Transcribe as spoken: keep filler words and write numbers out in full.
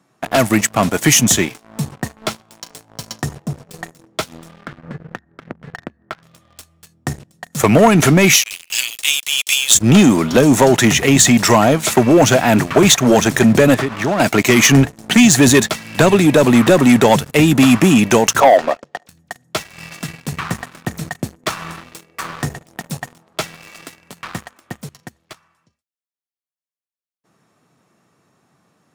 Average pump efficiency. For more information, A B B's new low-voltage A C drives for water and wastewater can benefit your application, please visit w w w dot a b b dot com.